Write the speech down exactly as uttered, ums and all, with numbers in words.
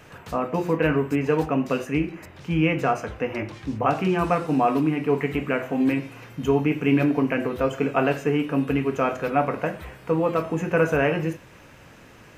To forty nine rupees है वो compulsory किए जा सकते हैं। बाकी यहाँ पर आपको मालूम ही है कि ओ टी टी प्लेटफॉर्म में जो भी प्रीमियम कंटेंट होता है उसके लिए अलग से ही कंपनी को चार्ज करना पड़ता है, तो वो तो आपको उसी तरह से रहेगा जिस